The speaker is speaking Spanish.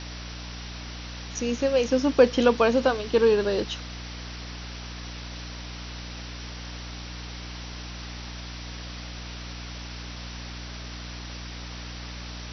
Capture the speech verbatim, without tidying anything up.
Sí, se me hizo súper chilo, por eso también quiero ir, de hecho.